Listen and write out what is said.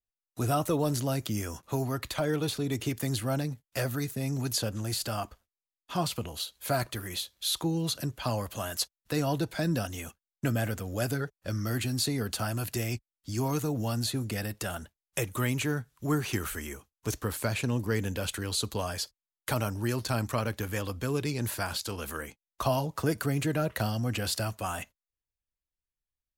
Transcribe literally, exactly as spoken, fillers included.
Without the ones like you, who work tirelessly to keep things running, everything would suddenly stop. Hospitals, factories, schools, and power plants, they all depend on you. No matter the weather, emergency, or time of day, you're the ones who get it done. At Grainger, we're here for you with professional-grade industrial supplies. Count on real-time product availability and fast delivery. Call, click Grainger dot com, or just stop by.